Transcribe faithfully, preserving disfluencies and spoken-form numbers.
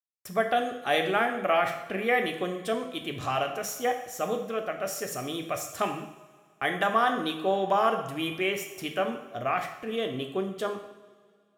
थ्वटन् ऐर्लाण्ड् राष्ट्रियनिकुञ्जम् इति भारतस्य समुद्रतटस्य समीपस्थम् अण्डमान् निकोबार् द्वीपे स्थितं राष्ट्रियनिकुञ्जम्